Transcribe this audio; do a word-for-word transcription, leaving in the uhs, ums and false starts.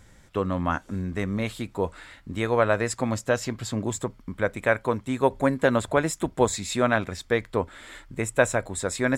Autónoma de México. Diego Valadez, ¿cómo estás? Siempre es un gusto platicar contigo. Cuéntanos, ¿cuál es tu posición al respecto de estas acusaciones